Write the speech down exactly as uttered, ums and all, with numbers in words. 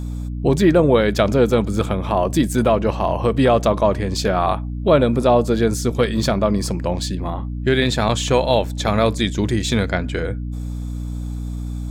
我自己认为讲这个真的不是很好，自己知道就好，何必要昭告天下？外人不知道这件事会影响到你什么东西吗？有点想要 show off 强调自己主体性的感觉。